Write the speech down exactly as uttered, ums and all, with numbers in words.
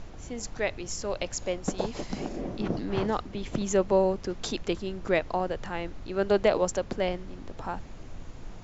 since Grab is so expensive it may not be feasible to keep taking Grab all the time even though that was the plan in the past